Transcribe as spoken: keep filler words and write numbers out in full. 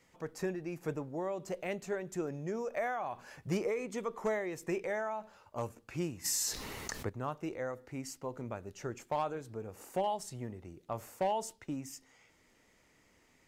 Opportunity for the world to enter into a new era, the age of Aquarius, the era of peace. But not the era of peace spoken by the church fathers, but of false unity, of false peace